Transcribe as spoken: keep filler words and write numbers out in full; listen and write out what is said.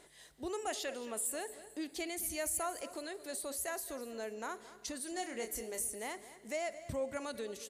Bunun başarılması, ülkenin siyasal, ekonomik ve sosyal sorunlarına çözümler üretilmesine ve programa dönüş,